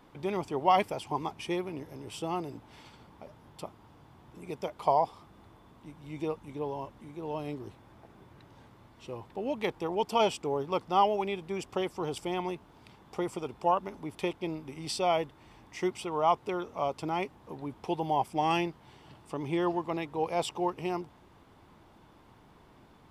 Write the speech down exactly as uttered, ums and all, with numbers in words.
dinner with your wife, that's why I'm not shaving, your, and your son, and I talk, you get that call, you, you get you get a little you get a little angry. So, but we'll get there. We'll tell you a story. Look, now what we need to do is pray for his family, pray for the department. We've taken the East Side troops that were out there uh, tonight. We've pulled them offline. From here, we're going to go escort him